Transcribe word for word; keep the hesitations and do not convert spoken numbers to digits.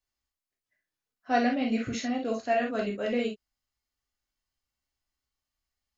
حالا ملی‌پوشان دختر والیبال